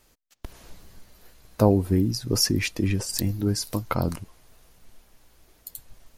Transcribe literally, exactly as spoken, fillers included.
Talvez você esteja sendo espancado.